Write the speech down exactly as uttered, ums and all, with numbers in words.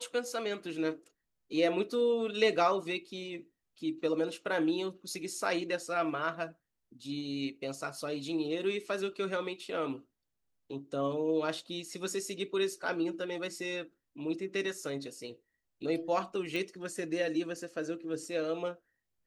pensamentos, né? E é muito legal ver que, que pelo menos para mim, eu consegui sair dessa amarra de pensar só em dinheiro e fazer o que eu realmente amo. Então, acho que se você seguir por esse caminho também vai ser muito interessante, assim. Não importa o jeito que você dê ali, você fazer o que você ama,